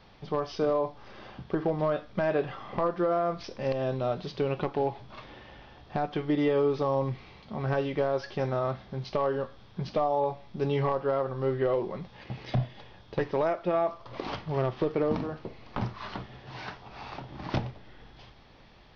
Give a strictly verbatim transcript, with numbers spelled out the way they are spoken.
This is where I sell pre-formatted hard drives, and uh, just doing a couple how-to videos on on how you guys can uh, install your install the new hard drive and remove your old one. Take the laptop, we're going to flip it over.